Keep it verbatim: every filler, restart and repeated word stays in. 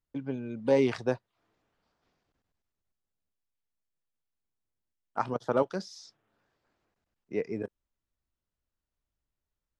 البايخ ده احمد فلوكس. يا ايه ده؟